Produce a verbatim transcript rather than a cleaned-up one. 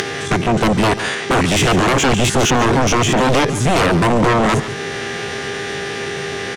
w takim tempie jak dzisiaj, bo raczej dziś w naszym marszałcie będzie zwijał, bo